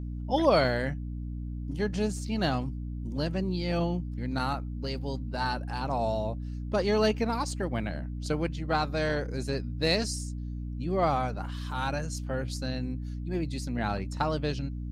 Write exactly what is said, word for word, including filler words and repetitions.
Or you're just, you know, living you. You're not labeled that at all, but you're like an Oscar winner. So would you rather, is it this? You are the hottest person. You maybe do some reality television.